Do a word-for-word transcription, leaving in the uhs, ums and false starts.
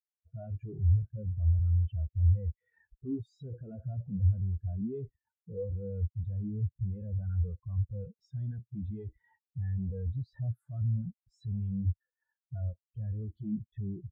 कलाकार जो उभर कर बाहर आना चाहता है तो उस कलाकार को बाहर निकालिए और जाइए मेरा गाना डॉट कॉम पर साइन अप कीजिए and just have fun singing karaoke to